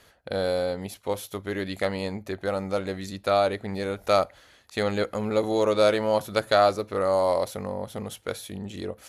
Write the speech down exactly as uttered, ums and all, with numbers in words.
eh, mi sposto periodicamente per andarli a visitare, quindi in realtà sì, è un, le- è un lavoro da remoto, da casa, però sono, sono spesso in giro.